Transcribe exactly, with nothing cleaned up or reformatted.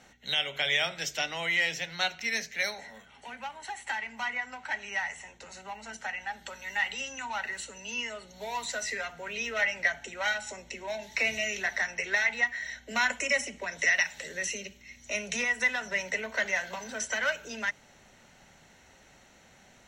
En la localidad donde están hoy es en Mártires, creo. Hoy vamos a estar en varias localidades, entonces vamos a estar en Antonio Nariño, Barrios Unidos, Bosa, Ciudad Bolívar, Engativá, Fontibón, Kennedy, La Candelaria, Mártires y Puente Arante. Es decir, en diez de las veinte localidades vamos a estar hoy y mañana.